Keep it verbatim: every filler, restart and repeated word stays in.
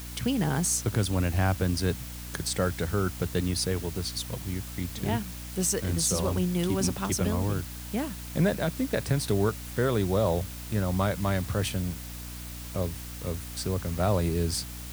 between us. Because when it happens, it could start to hurt, but then you say, well, this is what we agreed to. Yeah, this, is, this so is what we knew keeping, was a possibility. Keeping our word. Yeah. And that I think that tends to work fairly well. You know, my, my impression of, of Silicon Valley is